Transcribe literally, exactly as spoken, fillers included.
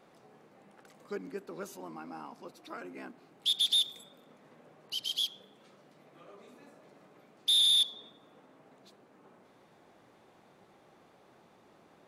Couldn't get the whistle in my mouth. Let's try it again.